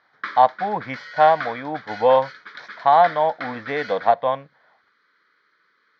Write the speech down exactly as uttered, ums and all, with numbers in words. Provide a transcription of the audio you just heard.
আপু হিষ্ঠা ময়ো ভুৱ স্থা ন ঊৰ্জে দধাতন